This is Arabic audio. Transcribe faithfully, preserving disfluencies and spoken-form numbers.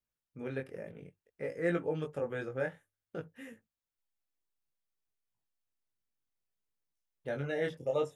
بقول لك يعني اقلب ام الترابيزه، فاهم؟ يعني انا ايش خلاص.